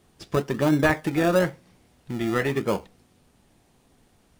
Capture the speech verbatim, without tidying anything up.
Let's put the gun back together and be ready to go.